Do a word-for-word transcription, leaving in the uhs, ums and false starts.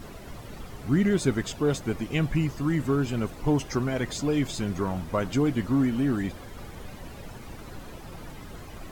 Readers have expressed that the M P three version of Post-Traumatic Slave Syndrome by Joy DeGruy Leary